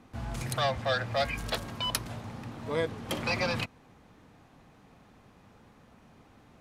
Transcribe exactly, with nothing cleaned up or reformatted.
From fire dispatch. Go ahead.